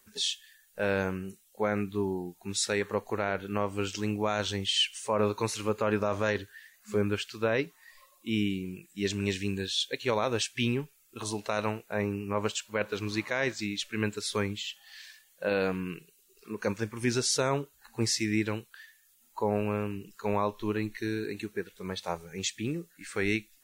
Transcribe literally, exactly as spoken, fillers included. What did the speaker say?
um, quando comecei a procurar novas linguagens fora do Conservatório de Aveiro, que foi onde eu estudei, e, e as minhas vindas aqui ao lado, a Espinho, resultaram em novas descobertas musicais e experimentações um, no campo da improvisação, que coincidiram com, um, com a altura em que, em que o Pedro também estava em Espinho, e foi aí